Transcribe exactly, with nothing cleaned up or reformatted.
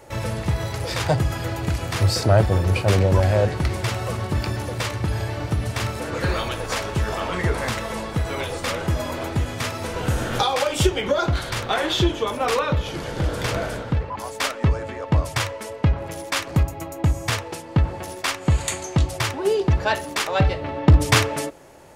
I'm sniping him. I'm trying to get in the head. Oh, why you shoot me, bro? I didn't shoot you. I'm not allowed to shoot you. Cut. I like it.